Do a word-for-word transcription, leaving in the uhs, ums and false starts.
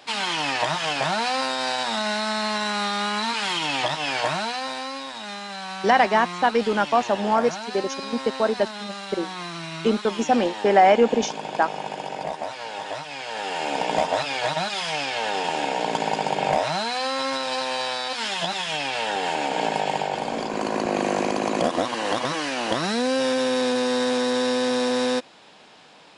La ragazza vede una cosa muoversi velocemente fuori dal finestrino e improvvisamente l'aereo precipita.